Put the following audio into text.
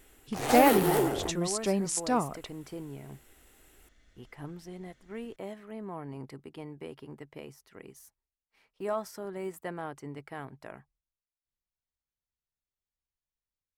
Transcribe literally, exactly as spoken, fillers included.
He barely managed to restrain a start. To continue. He comes in at three every morning to begin baking the pastries. He also lays them out in the counter.